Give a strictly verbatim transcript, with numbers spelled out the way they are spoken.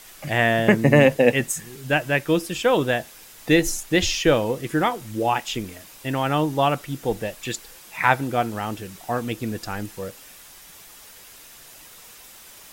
And it's that that goes to show that this this show, if you're not watching it, you know, I know a lot of people that just haven't gotten around to it, aren't making the time for it.